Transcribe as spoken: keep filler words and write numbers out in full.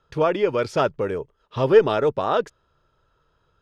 અઠવાડિયે વરસાદ પડ્યો. હવે મારો પાક